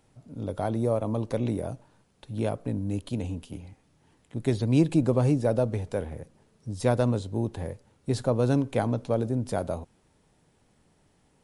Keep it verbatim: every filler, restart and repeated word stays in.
लगा लिया और अमल कर लिया तो ये आपने नेकी नहीं की है, क्योंकि ज़मीर की गवाही ज़्यादा बेहतर है, ज़्यादा मजबूत है, इसका वज़न क़यामत वाले दिन ज़्यादा हो।